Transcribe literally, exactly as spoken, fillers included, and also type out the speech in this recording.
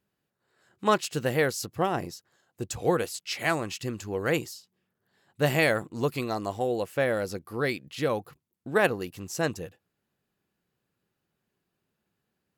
Much to the hare's surprise, the tortoise challenged him to a race. The hare, looking on the whole affair as a great joke, readily consented.